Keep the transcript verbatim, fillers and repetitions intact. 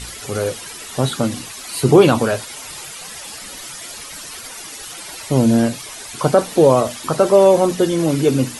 これ、確かに、すごいな、これ。そうね。片っぽは、片側は本当にもう家めっ